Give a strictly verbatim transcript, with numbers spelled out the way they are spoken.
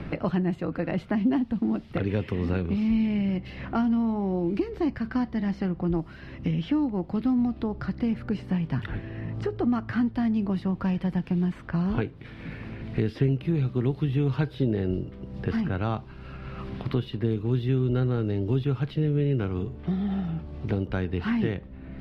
お話をお伺いしたいなと思って。ありがとうございます。えー、あの現在関わってらっしゃるこの、えー、兵庫子どもと家庭福祉財団、はい、ちょっとまあ簡単にご紹介いただけますか。はい、えー、せんきゅうひゃくろくじゅうはちねんですから、はい、今年でごじゅうななねんごじゅうはちねんめになる団体でして、はい、